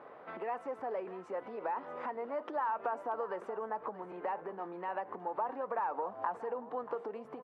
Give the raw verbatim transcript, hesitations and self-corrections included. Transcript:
Gracias a la iniciativa, Hanenetla ha pasado de ser una comunidad denominada como Barrio Bravo a ser un punto turístico